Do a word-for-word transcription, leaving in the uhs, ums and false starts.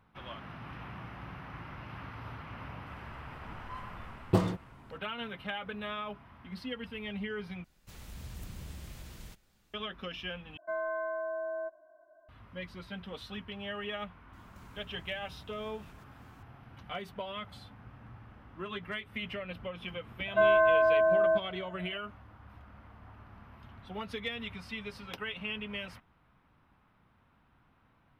Good luck. We're down in the cabin now. You can see everything in here is in pillar cushion, and makes this into a sleeping area. Got your gas stove, ice box. Really great feature on this boat if you have a family is a porta potty over here. So once again, you can see this is a great handyman.